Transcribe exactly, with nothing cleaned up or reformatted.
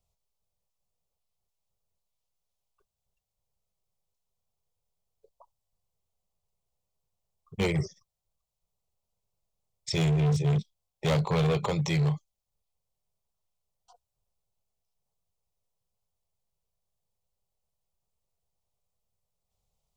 Sí, sí, sí, sí, de acuerdo contigo.